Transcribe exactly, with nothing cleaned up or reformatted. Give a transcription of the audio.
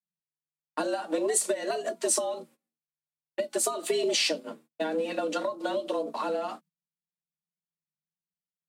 هلا بالنسبه للاتصال، الاتصال فيه مش شغال، يعني لو جربنا نضرب على